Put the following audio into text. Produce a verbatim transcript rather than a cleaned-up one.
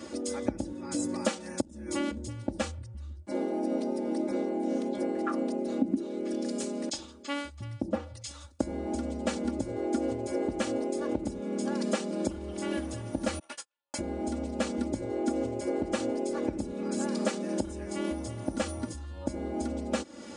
I got to find a spot downtown.